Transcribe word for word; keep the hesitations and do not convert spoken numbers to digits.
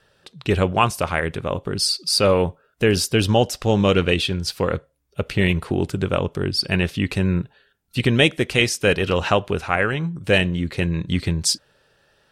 GitHub wants to hire developers. So there's there's multiple motivations for a, appearing cool to developers. And if you can if you can make the case that it'll help with hiring, then you can you can